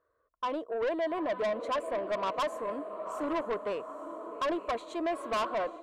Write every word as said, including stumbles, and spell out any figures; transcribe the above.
आणि उळलेले नद्यांच्या संगमापासून सुरू होते आणि पश्चिमेस वाहत